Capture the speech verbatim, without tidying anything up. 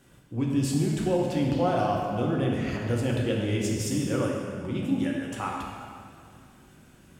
With this new twelve-team playoff, Notre Dame doesn't have to get in the A C C. They're like, we can get in the top